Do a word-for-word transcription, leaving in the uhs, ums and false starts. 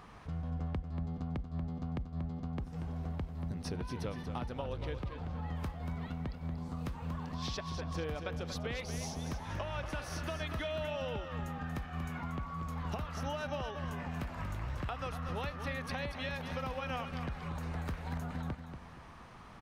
Into the feet of Adam Olakid. Shafts into a bit of space. Oh, it's a stunning goal! Hearts level, and there's plenty of time yet for a winner.